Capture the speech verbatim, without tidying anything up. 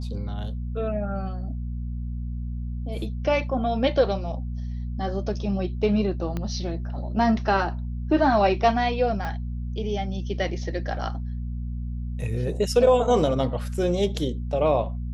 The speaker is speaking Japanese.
しれない。うん。で一回このメトロの謎解きも行ってみると面白いかも。なんか普段は行かないようなエリアに行けたりするから。えー、そえそれは何なの？なんか普通に駅行ったら